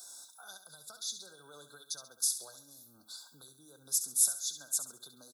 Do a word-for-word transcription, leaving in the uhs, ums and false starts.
Uh, and I thought she did a really great job explaining maybe a misconception that somebody could make